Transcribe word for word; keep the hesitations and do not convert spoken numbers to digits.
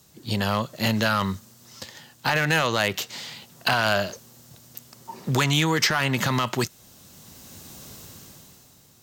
you know? And um, I don't know, like, uh, when you were trying to come up with